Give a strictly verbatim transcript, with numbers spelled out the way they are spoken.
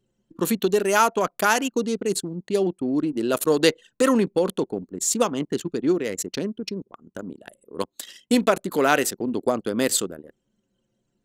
Il profitto del reato a carico dei presunti autori della frode, per un importo complessivamente superiore ai seicentocinquantamila euro. In particolare, secondo quanto emerso dalle